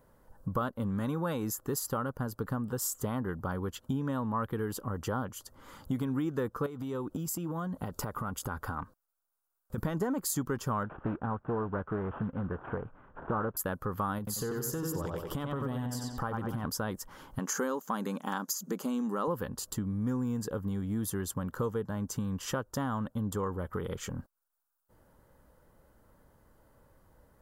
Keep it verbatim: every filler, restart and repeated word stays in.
But in many ways, this startup has become the standard by which email marketers are judged. You can read the Klaviyo E C one at TechCrunch dot com. The pandemic supercharged the outdoor recreation industry. Startups that provide services like camper vans, private campsites, and trail-finding apps became relevant to millions of new users when COVID nineteen shut down indoor recreation.